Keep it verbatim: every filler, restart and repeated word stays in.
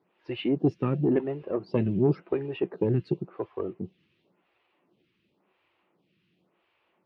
sich jedes Datenelement auf seine ursprüngliche Quelle zurückverfolgen.